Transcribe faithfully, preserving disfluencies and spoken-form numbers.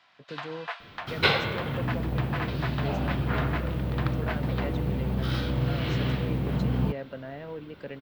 तो जो कैंपस के अंदर थोड़ा हमें एज मिलेगा। सच में ये कोचिंग किया है बनाया और ये करंट